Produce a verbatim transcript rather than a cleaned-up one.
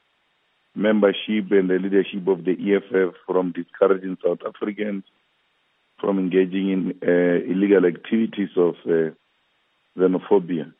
membership and the leadership of the E F F from discouraging South Africans from engaging in uh, illegal activities of uh, xenophobia.